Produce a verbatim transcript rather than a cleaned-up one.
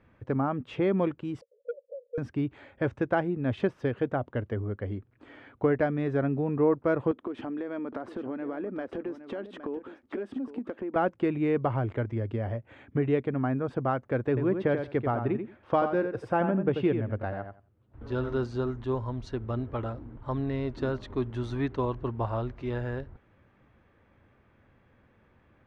तमाम छः मुल्की की इफ्तिताही नशिस्त से खिताब करते हुए कही। कोयटा में जरंगून रोड पर खुदकुश हमले में मुतासिर होने वाले मेथोडिस्ट चर्च को क्रिसमस की तकरीबात के लिए बहाल कर दिया गया है। मीडिया के नुमाइंदों से बात करते हुए चर्च के पादरी फादर साइमन बशीर ने बताया, जल्द अज जल्द जो हमसे बन पड़ा, हमने चर्च को जुज़वी तौर पर बहाल किया है।